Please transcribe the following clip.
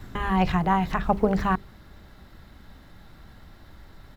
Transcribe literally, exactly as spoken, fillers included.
ได้ค่ะได้ค่ะขอบคุณค่ะ